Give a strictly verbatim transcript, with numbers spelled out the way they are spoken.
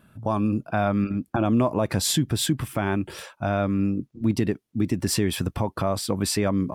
one, um, and I'm not like a super super fan. Um, we did it. We did the series for the podcast. Obviously, I'm